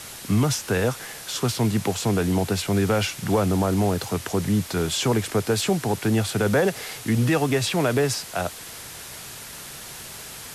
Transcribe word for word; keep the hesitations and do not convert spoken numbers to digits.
Münster. soixante-dix pour cent de l'alimentation des vaches doit normalement être produite sur l'exploitation pour obtenir ce label. Une dérogation la baisse à